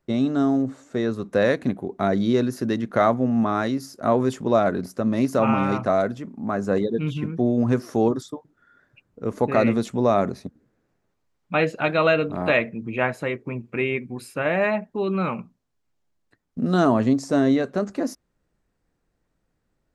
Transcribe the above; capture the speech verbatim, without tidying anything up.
Quem não fez o técnico, aí eles se dedicavam mais ao vestibular. Eles também estavam manhã e Ah, tarde, mas aí era uhum, tipo um reforço eh, focado no sei. vestibular, assim. Mas a galera do Ah, técnico já saiu com o emprego certo ou não? não, a gente saía, tanto que assim,